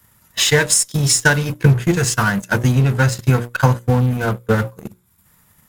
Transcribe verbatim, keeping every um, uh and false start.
Chevsky studied computer science at the University of California, Berkeley.